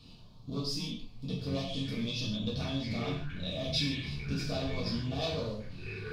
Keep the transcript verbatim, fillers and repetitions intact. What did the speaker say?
we'll see the correct information, and the time is gone. Actually, this guy was never